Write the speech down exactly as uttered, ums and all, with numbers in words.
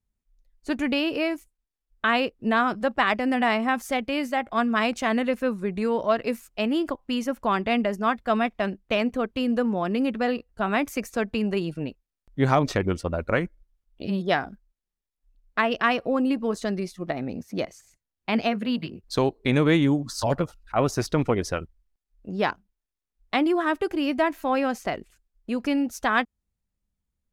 So today, if I, now the pattern that I have set is that on my channel, if a video or if any piece of content does not come at ten thirty in the morning, it will come at six thirty in the evening. You have schedules for that, right? Yeah. I, I only post on these two timings, yes. And every day. So in a way, you sort of have a system for yourself. Yeah. And you have to create that for yourself. You can start